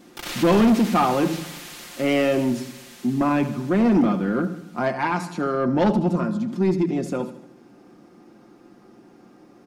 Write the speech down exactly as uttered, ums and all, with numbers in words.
going to college, and my grandmother, I asked her multiple times, would you please get me a cell phone?